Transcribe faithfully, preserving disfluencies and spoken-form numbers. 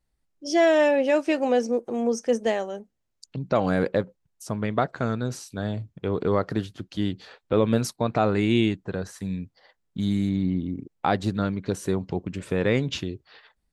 Já, eu já ouvi algumas mu- músicas dela. Então, é, é- são bem bacanas, né? Eu, eu acredito que, pelo menos quanto à letra, assim, e a dinâmica ser um pouco diferente,